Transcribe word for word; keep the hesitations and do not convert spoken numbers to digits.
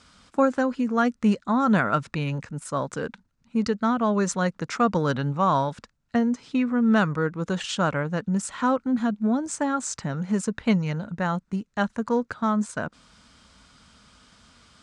For though he liked the honor of being consulted, he did not always like the trouble it involved, and he remembered with a shudder that Miss Houghton had once asked him his opinion about the ethical concept